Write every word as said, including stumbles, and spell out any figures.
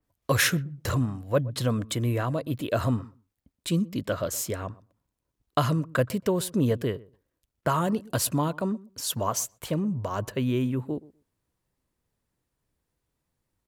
अशुद्धं वज्रं चिनुयाम इति अहं चिन्तितः स्याम्। अहं कथितोऽस्मि यत् तानि अस्माकं स्वास्थ्यं बाधयेयुः।